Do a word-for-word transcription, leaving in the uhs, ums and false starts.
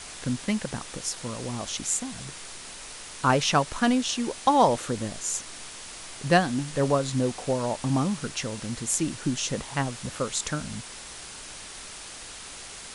can think about this for a while, she said, "I shall punish you all for this." Then there was no quarrel among her children to see who should have the first turn.